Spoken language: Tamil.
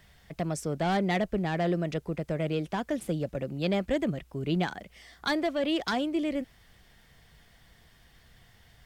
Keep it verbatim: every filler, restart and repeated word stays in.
சட்ட மசோதா நடப்பு நாடாளுமன்ற கூட்டத்தொடரில் தாக்கல் செய்யப்படும் என பிரதமர் கூறினார். அந்த வரி ஐந்திலிருந்து